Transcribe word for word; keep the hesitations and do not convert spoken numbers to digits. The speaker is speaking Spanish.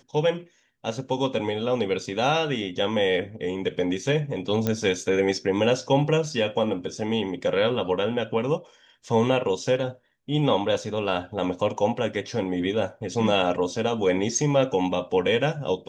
joven. Hace poco terminé la universidad y ya me eh, independicé. Entonces, este, de mis primeras compras, ya cuando empecé mi, mi carrera laboral, me acuerdo, fue una arrocera. Y no, hombre, ha sido la, la mejor compra que he hecho en mi vida. Es una arrocera buenísima con vaporera